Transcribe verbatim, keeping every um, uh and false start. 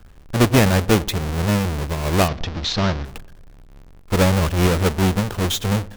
and again I begged him in the name of our love to be silent. Could I not hear her breathing close to me,